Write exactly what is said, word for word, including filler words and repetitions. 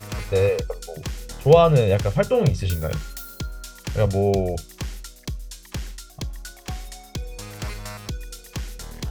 그때 뭐 좋아하는 약간 활동이 있으신가요? 그러니까 뭐